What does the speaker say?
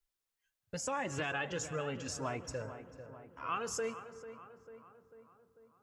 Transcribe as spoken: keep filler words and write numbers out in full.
Besides that, I just really just like to, honestly,